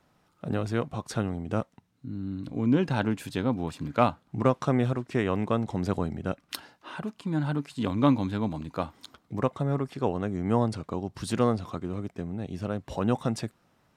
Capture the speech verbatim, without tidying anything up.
안녕하세요. 박찬용입니다. 음, 오늘 다룰 주제가 무엇입니까? 무라카미 하루키의 연관 검색어입니다. 하루키면 하루키지 연관 검색어 뭡니까? 무라카미 하루키가 워낙 유명한 작가고 부지런한 작가이기도 하기 때문에 이 사람이 번역한 책